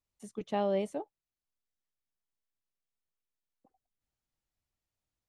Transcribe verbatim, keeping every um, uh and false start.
¿Has escuchado de eso?